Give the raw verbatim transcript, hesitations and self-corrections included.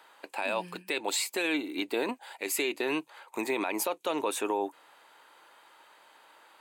같아요. 음. 그때 뭐 시들이든 에세이든 굉장히 많이 썼던 것으로